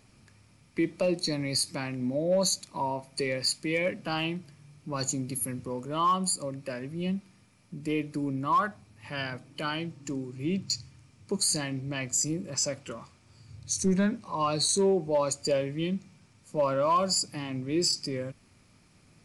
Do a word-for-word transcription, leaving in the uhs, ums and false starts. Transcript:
People generally spend most of their spare time watching different programs on television. They do not have time to read books and magazines, et cetera. Students also watch television for hours and waste their